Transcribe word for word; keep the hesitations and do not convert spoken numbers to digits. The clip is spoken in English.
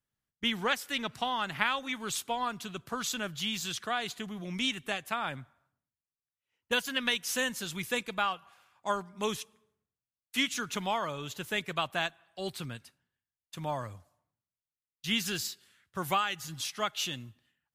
be resting upon how we respond to the person of Jesus Christ, who we will meet at that time, doesn't it make sense as we think about our most future tomorrows to think about that ultimate tomorrow? Jesus provides instruction